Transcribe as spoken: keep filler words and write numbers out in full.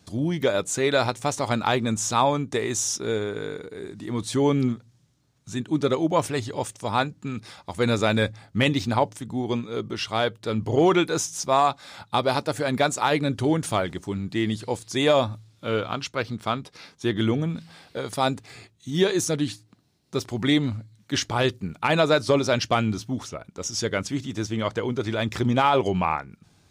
ruhiger Erzähler, hat fast auch einen eigenen Sound, der ist, äh, die Emotionen sind unter der Oberfläche oft vorhanden, auch wenn er seine männlichen Hauptfiguren äh, beschreibt, dann brodelt es zwar, aber er hat dafür einen ganz eigenen Tonfall gefunden, den ich oft sehr äh, ansprechend fand, sehr gelungen äh, fand. Hier ist natürlich das Problem gespalten. Einerseits soll es ein spannendes Buch sein, das ist ja ganz wichtig, deswegen auch der Untertitel, ein Kriminalroman.